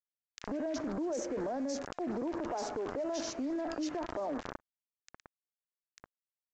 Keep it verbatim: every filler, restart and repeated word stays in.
Durante duas semanas, o grupo passou pela China e Japão.